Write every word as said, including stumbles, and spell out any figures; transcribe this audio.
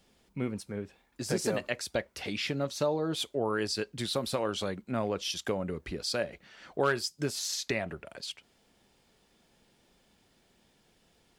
moving smooth. Is this an expectation of sellers, or is it, do some sellers like, no, let's just go into a P S A, or is this standardized?